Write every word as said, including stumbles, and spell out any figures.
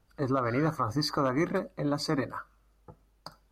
Es la avenida Francisco de Aguirre en La Serena.